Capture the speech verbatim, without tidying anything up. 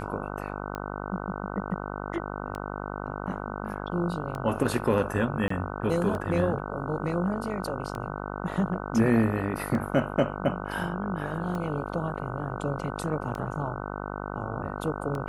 것 같아요. 좋으시네요. 어떠실 것 같아요? 네, 매우, 그것도 현- 매우, 되면. 어, 뭐, 매우 현실적이시네요. 네. 저는 연하게 로또가 되면 좀 대출을 받아서 어, 네. 조금